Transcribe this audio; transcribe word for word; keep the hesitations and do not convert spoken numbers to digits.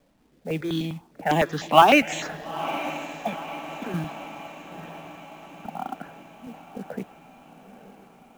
Maybe can I have the slides? Uh, quick.